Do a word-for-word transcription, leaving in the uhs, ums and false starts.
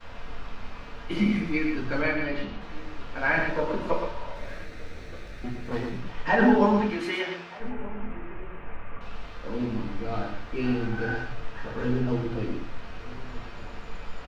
كتير تمام ماشي. انا عايز توقيت فقط. هل هو هرمون الجنسيه؟ اوه ماي جاد ايه ده؟ سؤال قوي. طيب